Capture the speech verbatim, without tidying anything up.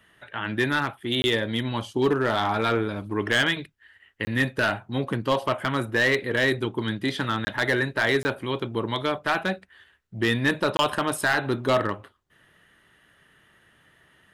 عندنا في ميم مشهور على البروجرامينج ان انت ممكن توفر خمس دقايق قرايه دوكيومنتيشن عن الحاجه اللي انت عايزها في لغه البرمجه بتاعتك، بان انت تقعد خمس ساعات بتجرب.